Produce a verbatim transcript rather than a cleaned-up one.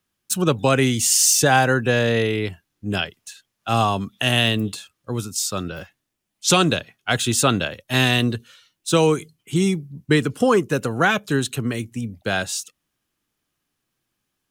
with a buddy Saturday night, um, and or was it Sunday? Sunday, actually Sunday, and so he made the point that the Raptors can make the best